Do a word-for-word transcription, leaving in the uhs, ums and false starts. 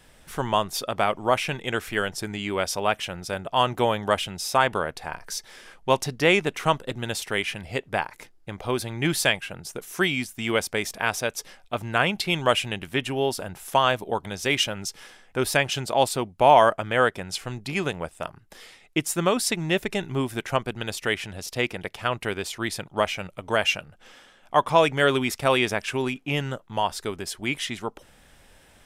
for months about Russian interference in the U S elections and ongoing Russian cyber attacks. Well, today the Trump administration hit back, imposing new sanctions that freeze the U S-based assets of nineteen Russian individuals and five organizations. Those sanctions also bar Americans from dealing with them. It's the most significant move the Trump administration has taken to counter this recent Russian aggression. Our colleague Mary Louise Kelly is actually in Moscow this week. She's reporting